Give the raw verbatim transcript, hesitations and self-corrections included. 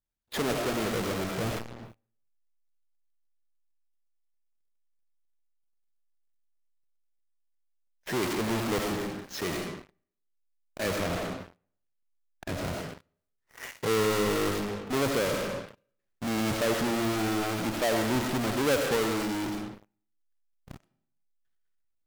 C'è una pianura ovviamente. Sì, il nucleo, sì, esatto, esatto. E non lo so, mi fai, tu, mi fai l'ultimo due e poi